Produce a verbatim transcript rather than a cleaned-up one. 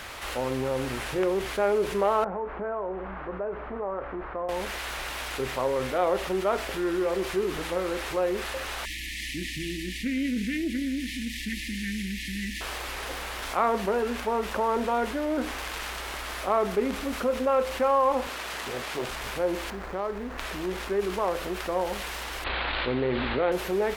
On yonder hill stands my hotel, the best in Arkansas. We followed our conductor unto the very place. Our bread was corn dodger, our beef we could not chaw. That was the fancy charges in the state of Arkansas. When they began to connect